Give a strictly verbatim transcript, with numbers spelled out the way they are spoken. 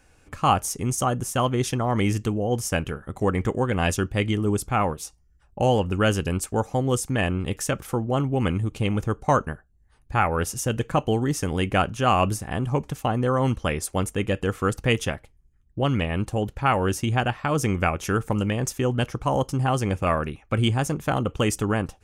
cots inside the Salvation Army's DeWald Center, according to organizer Peggy Lewis Powers. All of the residents were homeless men except for one woman who came with her partner. Powers said the couple recently got jobs and hope to find their own place once they get their first paycheck. One man told Powers he had a housing voucher from the Mansfield Metropolitan Housing Authority, but he hasn't found a place to rent.